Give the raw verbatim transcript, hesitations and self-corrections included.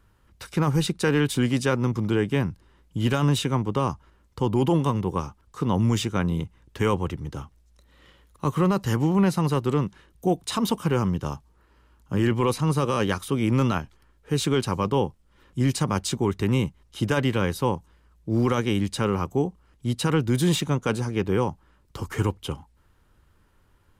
특히나 회식 자리를 즐기지 않는 분들에겐 일하는 시간보다 더 노동 강도가 큰 업무 시간이 되어버립니다. 아, 그러나 대부분의 상사들은 꼭 참석하려 합니다. 아, 일부러 상사가 약속이 있는 날 회식을 잡아도 일 차 마치고 올 테니 기다리라 해서 우울하게 일 차를 하고 이 차를 늦은 시간까지 하게 되어 더 괴롭죠.